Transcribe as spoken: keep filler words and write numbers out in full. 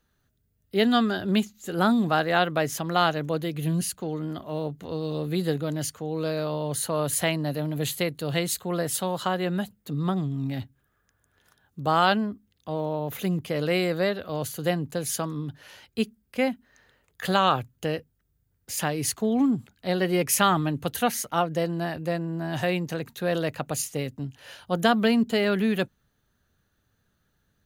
Gjennom mitt langvarige arbeid som lærer både i grunnskolen og på videregående skole og så senere universitet og høyskole, så har jeg møtt mange barn og flinke elever og studenter som ikke klarte seg i skolen eller i eksamen på tross av den, den høyintellektuelle kapasiteten. Og da begynte jeg å lure